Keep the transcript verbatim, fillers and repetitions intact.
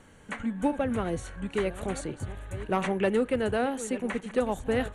Le plus beau palmarès du kayak français. L'argent glané au Canada, ses compétiteurs hors pair